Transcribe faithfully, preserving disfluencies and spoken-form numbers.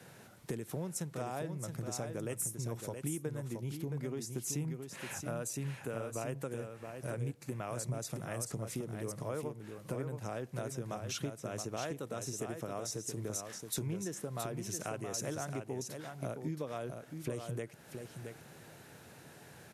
Telefonzentralen, man könnte sagen der letzten noch verbliebenen, die nicht umgerüstet sind, äh, sind äh, weitere äh, Mittel im Ausmaß von eins Komma vier Millionen Euro darin enthalten. Also wir machen schrittweise weiter. Das ist ja die Voraussetzung, dass zumindest einmal dieses A D S L-Angebot äh, überall flächendeckend